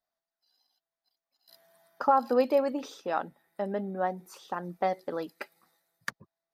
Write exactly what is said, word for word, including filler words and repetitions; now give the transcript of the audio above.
Claddwyd ei weddillion ym mynwent Llanbeblig.